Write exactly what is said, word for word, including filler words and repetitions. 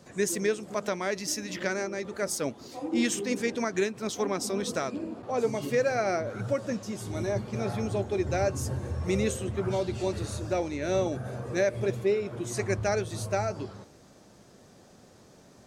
nesse mesmo patamar de se dedicar na, na educação. E isso tem feito uma grande transformação no Estado. Olha, uma feira importantíssima, né? Aqui nós vimos autoridades, ministros do Tribunal de Contas da União, né? Prefeitos, secretários de Estado,